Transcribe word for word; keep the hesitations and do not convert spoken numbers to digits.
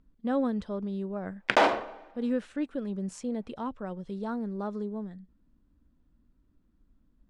No one told me you were, but you have frequently been seen at the opera with a young and lovely woman.